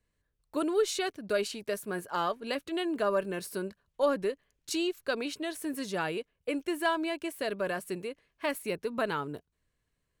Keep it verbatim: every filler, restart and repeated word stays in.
کُنوُہ شیتھ دُشیٖتھس منٛز آو لیٚفٹِنیٚنٛٹ گَورنر سُنٛد عۄہدٕ چیف کمشنر سٕنٛزِ جایہ انتظامیہ کِس سربراہ سٕنٛدِ حیثیتہٕ بناونہٕ۔